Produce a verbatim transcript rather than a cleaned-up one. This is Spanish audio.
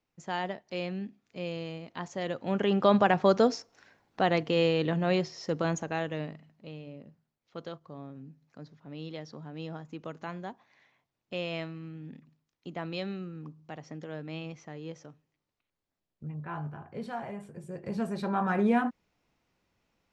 Pensar en eh, hacer un rincón para fotos para que los novios se puedan sacar eh, fotos con, con su familia, sus amigos, así por tanda. Em, y también para centro de mesa y eso. Me encanta. Ella, es, es- ella se llama María.